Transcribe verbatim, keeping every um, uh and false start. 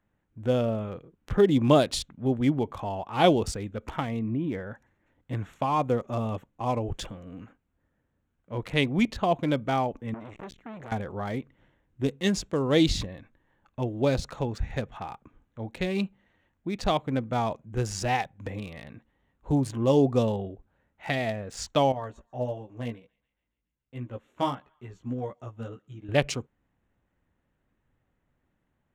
the pretty much what we would call, I will say, the pioneer and father of auto-tune. Okay, we talking about, in history got it right, the inspiration of West Coast hip hop. Okay, we talking about the Zapp Band, whose logo has stars all in it, and the font is more of an electric.